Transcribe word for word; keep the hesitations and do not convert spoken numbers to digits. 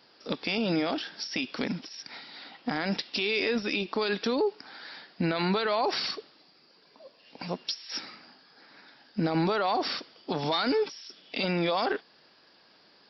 okay, in your sequence. And k is equal to number of oops, number of ones in your